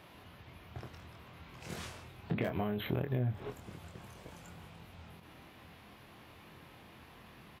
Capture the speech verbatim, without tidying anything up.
Get mines for later.